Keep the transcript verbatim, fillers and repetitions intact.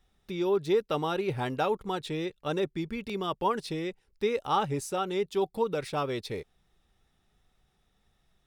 તેઓ જે તમારી હેન્ડઆઉટમાં છે અને પીપીટીમાં પણ છે તે આ હિસ્સાને ચોખ્ખો દર્શાવે છે.